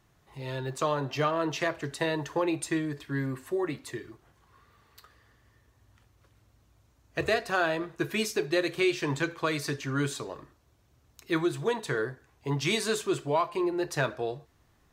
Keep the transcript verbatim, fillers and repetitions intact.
And it's on John chapter ten, twenty-two through forty-two. At that time, the Feast of Dedication took place at Jerusalem. It was winter, and Jesus was walking in the temple,